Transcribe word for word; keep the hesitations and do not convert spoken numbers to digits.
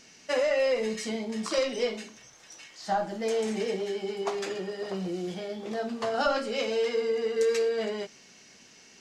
진체윈 사들레윈 넘어지